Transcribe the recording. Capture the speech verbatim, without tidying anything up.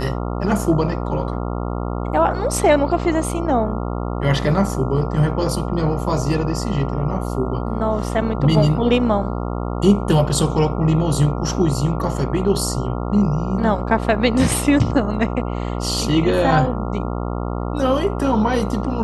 É, é na Fuba, né, que coloca. Eu não sei, eu nunca fiz assim, não. Eu acho que é na Fuba. Eu tenho recordação que minha avó fazia, era desse jeito, era na Fuba. Nossa, é muito bom, com Menino. limão. Então, a pessoa coloca um limãozinho, um cuscuzinho, um café bem docinho. Menino, Não, café bem docinho não, né? Tem que ser chega. saúde. Não, então, mas tipo,